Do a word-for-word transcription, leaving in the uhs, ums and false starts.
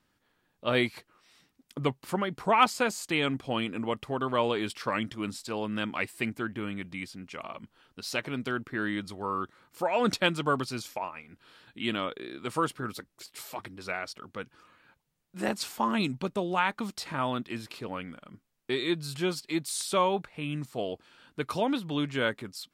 Like, the from a process standpoint and what Tortorella is trying to instill in them, I think they're doing a decent job. The second and third periods were, for all intents and purposes, fine. You know, the first period was a fucking disaster, but that's fine. But the lack of talent is killing them. It's just, it's so painful. The Columbus Blue Jackets,